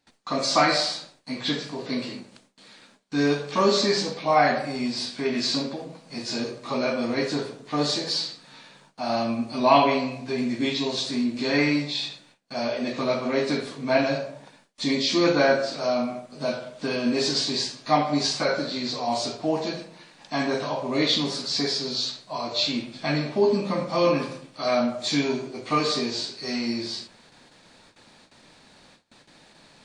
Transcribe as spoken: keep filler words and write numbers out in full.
concise and critical thinking. The process applied is fairly simple. It's a collaborative process, um, allowing the individuals to engage uh, in a collaborative manner to ensure that, um, that the necessary company strategies are supported and that the operational successes are achieved. An important component um, to the process is